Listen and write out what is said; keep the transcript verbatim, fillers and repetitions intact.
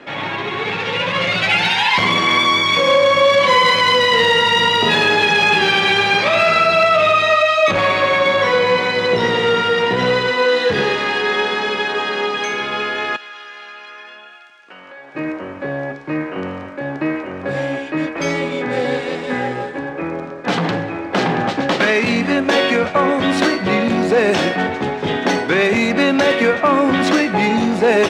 Baby, make your own sweet music.